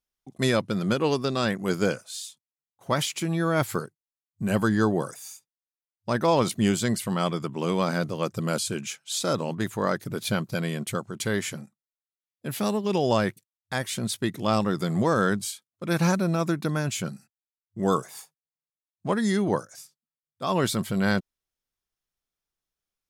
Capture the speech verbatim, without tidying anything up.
woke me up in the middle of the night with this: question your effort, never your worth. Like all his musings from out of the blue, I had to let the message settle before I could attempt any interpretation. It felt a little like actions speak louder than words, but it had another dimension: worth. What are you worth? Dollars and financial